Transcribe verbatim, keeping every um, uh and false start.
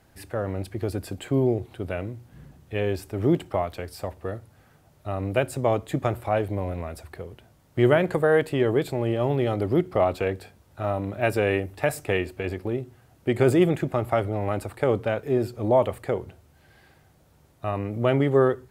Experiments, because it's a tool to them, is the Root project software. Um, that's about two point five million lines of code. We ran Coverity originally only on the Root project um, as a test case, basically, because even two point five million lines of code, that is a lot of code. Um, when we were